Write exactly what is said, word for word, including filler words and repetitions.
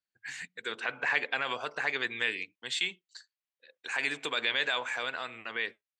أنت بتحدد حاجة، أنا باحط حاجة في دماغي ماشي، الحاجة دي بتبقى جماد أو حيوان أو نبات.